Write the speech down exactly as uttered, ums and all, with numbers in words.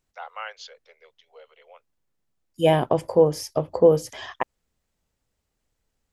that mindset, then they'll do whatever they want. Yeah, of course, of course.